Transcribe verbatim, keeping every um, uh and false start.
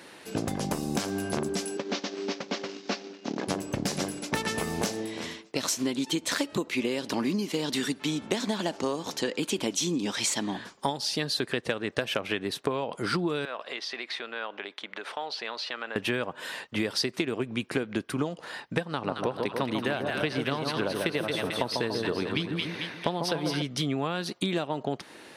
Personnalité très populaire dans l'univers du rugby, Bernard Laporte était à Digne récemment. Ancien secrétaire d'État chargé des sports, joueur et sélectionneur de l'équipe de France et ancien manager du R C T, le rugby club de Toulon, Bernard Laporte est candidat à la présidence de la Fédération française de rugby. Pendant sa visite dignoise, il a rencontré